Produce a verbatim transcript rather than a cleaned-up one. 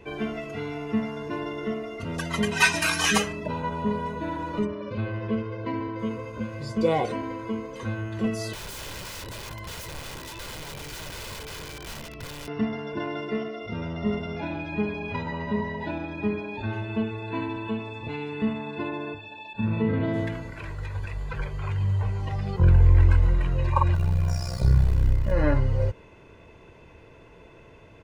He's dead. It's...